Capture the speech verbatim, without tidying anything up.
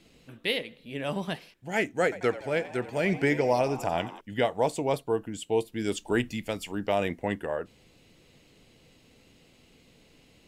big, you know? right, right. They're playing they're playing big a lot of the time. You've got Russell Westbrook, who's supposed to be this great defensive rebounding point guard.